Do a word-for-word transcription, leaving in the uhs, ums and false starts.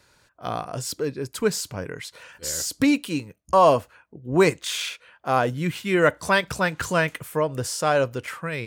uh, twist spiders. There. Speaking of which, uh, you hear a clank, clank, clank from the side of the train.